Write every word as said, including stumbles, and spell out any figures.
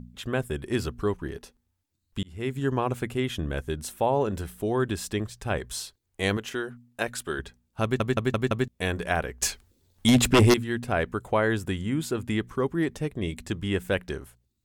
Each method is appropriate. Behavior modification methods fall into four distinct types: amateur, expert, habit, habit, habit, and addict. Each behavior type requires the use of the appropriate technique to be effective.